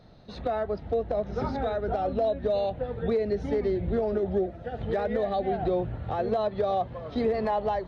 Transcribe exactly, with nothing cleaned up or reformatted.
Subscribers, four thousand subscribers. I love y'all. We in the city. We on the roof. Y'all know how we do. I love y'all. Keep hitting that like.